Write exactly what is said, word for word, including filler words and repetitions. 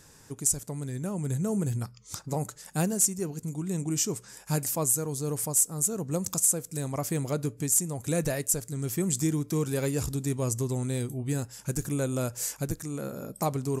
كيصيفطوا من هنا ومن هنا ومن هنا. دونك انا سيدي بغيت نقول ليه نقول شوف هاد الفاز صفر صفر فاز واحد صفر بلا ما تبقى تصيفط لهم راه فيهم غير دو بيسي، دونك لا داعي تصيفط لهم، ما فيهمش دي روتور اللي غياخذوا دي باز دو دوني او بيان هذاك هذاك الطابل دو